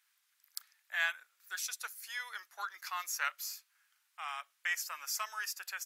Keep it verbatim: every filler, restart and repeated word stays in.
And there's just a few important concepts uh, based on the summary statistics